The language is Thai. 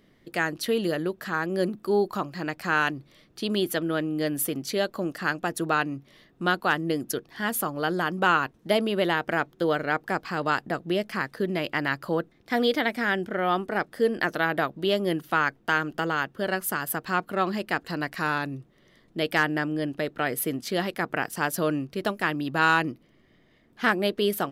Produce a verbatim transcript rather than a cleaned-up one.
การช่วยเหลือลูกค้าเงินกู้ของธนาคารที่มีจำนวนเงินสินเชื่อคงค้างปัจจุบันมากกว่า หนึ่งจุดห้าสอง ล้านล้านบาทได้มีเวลาปรับตัวรับกับภาวะดอกเบี้ยขาขึ้นในอนาคตทั้งนี้ธนาคารพร้อมปรับขึ้นอัตราดอกเบี้ยเงินฝากตามตลาดเพื่อรักษาสภาพคล่องให้กับธนาคารในการนำเงินไปปล่อยสินเชื่อให้กับประชาชนที่ต้องการมีบ้านหากในปีสอง